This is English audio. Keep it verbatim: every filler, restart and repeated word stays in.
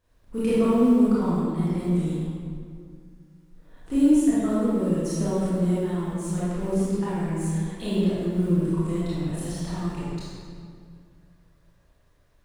We can only look on and envy. These and other words fell from their mouths like poisoned arrows aimed at the room of Covento as at a target.